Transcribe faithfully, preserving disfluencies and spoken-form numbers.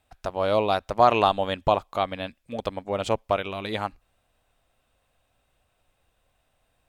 Että voi olla, että Varlamovin palkkaaminen muutaman vuoden sopparilla oli ihan